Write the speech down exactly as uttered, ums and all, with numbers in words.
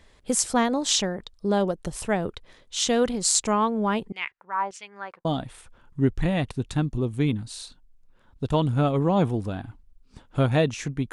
His flannel shirt, low at the throat, showed his strong white neck rising like a life, repaired to the temple of Venus, that on her arrival there, her head should be